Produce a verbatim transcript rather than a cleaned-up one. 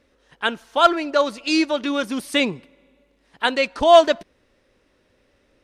and following those evildoers who sing. And they call the